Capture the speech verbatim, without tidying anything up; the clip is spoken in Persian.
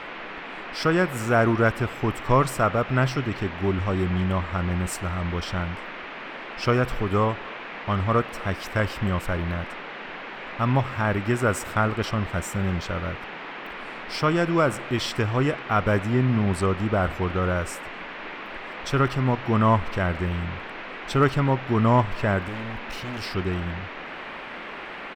شاید ضرورت خودکار سبب نشده که گل‌های مینا همه مثل هم باشند. شاید خدا آنها را تک تک می‌آفریند، اما هرگز از خلقشان خسته نمی‌شود. شاید او از اشتهای ابدی نوزادی برخوردار است. چرا که ما گناه کرده ایم، چرا که ما گناه کرده ایم پیر شده ایم.